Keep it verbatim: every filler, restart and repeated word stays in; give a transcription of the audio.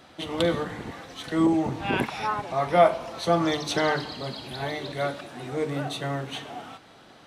Liver, school. I got some insurance, but I ain't got good insurance.